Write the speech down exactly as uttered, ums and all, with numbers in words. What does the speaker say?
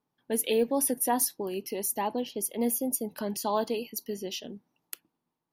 was able successfully to establish his innocence and consolidate his position.